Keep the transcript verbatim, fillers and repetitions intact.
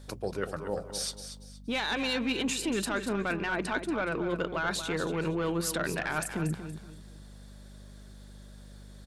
multiple different roles. Yeah, I mean, it'd be interesting to talk to him about it now. I talked to him about it a little bit last year when Will was starting to ask him